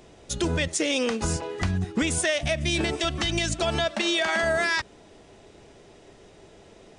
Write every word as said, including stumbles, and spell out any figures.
Stupid things. We say every little thing is gonna be alright.